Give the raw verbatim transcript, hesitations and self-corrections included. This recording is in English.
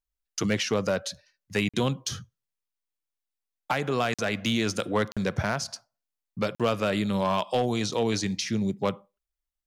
to make sure that they don't idolize ideas that worked in the past, but rather, you know, are always, always in tune with what